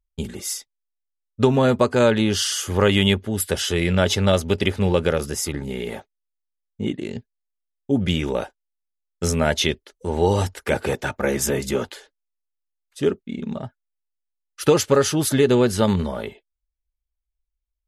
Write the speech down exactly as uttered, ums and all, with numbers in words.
снились. Думаю, пока лишь в районе пустоши, иначе нас бы тряхнуло гораздо сильнее. Или убило. Значит, вот как это произойдет. Терпимо. Что ж, прошу следовать за мной.